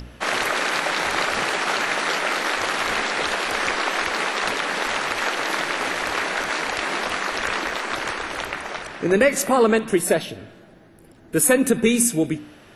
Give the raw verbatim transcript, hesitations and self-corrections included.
In the next parliamentary session, the centrepiece will be